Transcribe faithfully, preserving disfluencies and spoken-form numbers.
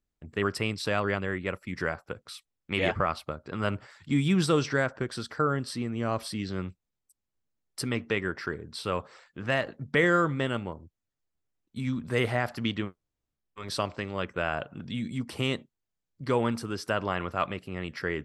and they retain salary on there. You get a few draft picks, maybe yeah. a prospect, and then you use those draft picks as currency in the offseason to make bigger trades. So that bare minimum, you they have to be doing, doing something like that. You you can't go into this deadline without making any trades.